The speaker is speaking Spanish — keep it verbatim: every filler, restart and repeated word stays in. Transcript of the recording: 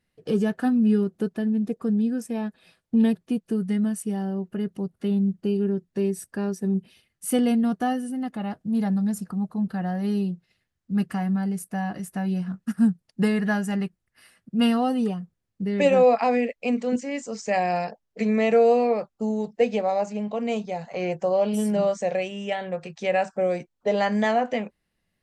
ella cambió totalmente conmigo, o sea, una actitud demasiado prepotente, grotesca, o sea, m- se le nota a veces en la cara mirándome así como con cara de me cae mal esta, esta vieja, de verdad, o sea, le, me odia, de verdad. Pero, a ver, entonces, o sea, primero tú te llevabas bien con ella, eh, todo Sí. lindo, se reían, lo que quieras, pero de la nada te